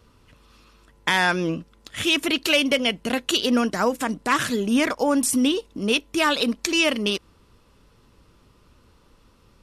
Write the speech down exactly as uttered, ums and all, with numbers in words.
Um, gee vir die klein dinge drukkie en onthou, vandag leer ons nie net tel en kleur nie.